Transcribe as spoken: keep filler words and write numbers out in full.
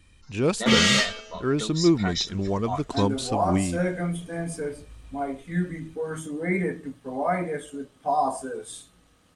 Just then, there is a movement in one of the clumps of weed. Under what circumstances might you be persuaded to provide us with passes?